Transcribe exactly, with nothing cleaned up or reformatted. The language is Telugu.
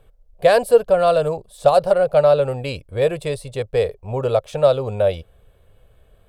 క్యాన్సర్ కణాలను సాధారణ కణాల నుండి వేరు చేసి చెప్పే మూడు లక్షణాలు ఉన్నాయి.